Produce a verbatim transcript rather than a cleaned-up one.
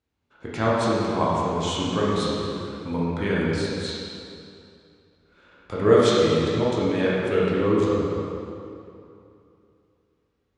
The counterpart for supremacy among pianists. Paderewski is not a mere virtuoso.